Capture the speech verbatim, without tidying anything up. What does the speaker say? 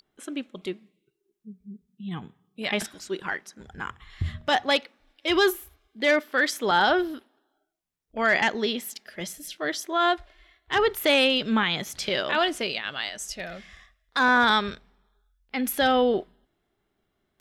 some people do, you know, yeah. high school sweethearts and whatnot. But, like, it was their first love, or at least Chris's first love. I would say Maya's too. I would say, yeah, Maya's too. Um, and so